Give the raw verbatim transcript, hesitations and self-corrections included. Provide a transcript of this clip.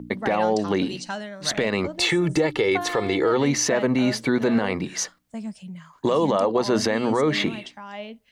McDowell-Lee, right each other, right. spanning well, two decades fun. from the early seventies through the nineties. Like, okay, no. Lola was a Zen Roshi,